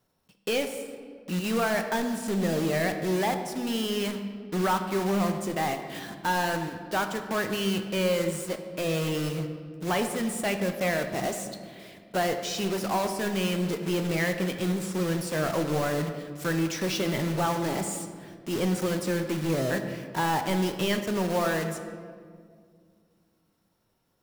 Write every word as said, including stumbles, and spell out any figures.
If you are unfamiliar, let me rock your world today. Um, Doctor Courtney is a licensed psychotherapist, but she was also named the American Influencer Award for Nutrition and Wellness, the Influencer of the Year, uh, and the Anthem Awards